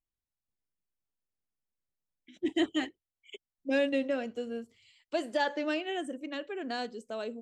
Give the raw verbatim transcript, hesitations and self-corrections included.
No, no, no, entonces, pues ya te imaginarás el final, pero nada, yo estaba ahí